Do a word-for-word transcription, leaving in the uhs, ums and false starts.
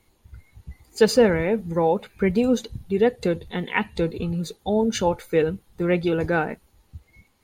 Cesare wrote, produced, directed and acted in his own short film "The Regular Guy".